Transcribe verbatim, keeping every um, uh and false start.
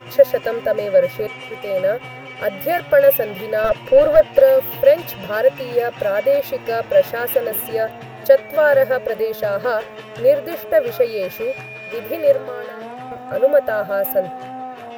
षशतं तमे वर्षे कृतेन अध्यर्पणसन्धिना पूर्वत्र फ्रेञ्च् भारतीयप्रादेशिकप्रशासनस्य चत्वारः प्रदेशाः निर्दिष्टविषयेषु विधिनिर्माणाय अनुमताः सन्ति।